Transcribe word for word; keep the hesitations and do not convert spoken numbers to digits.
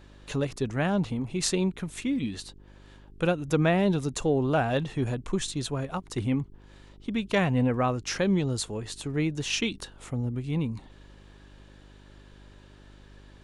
collected round him, he seemed confused, but at the demand of the tall lad who had pushed his way up to him, he began in a rather tremulous voice to read the sheet from the beginning.